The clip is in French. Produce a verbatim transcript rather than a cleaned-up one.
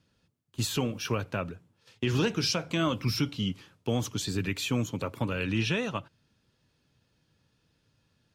qui sont sur la table. Et je voudrais que chacun, tous ceux qui pensent que ces élections sont à prendre à la légère,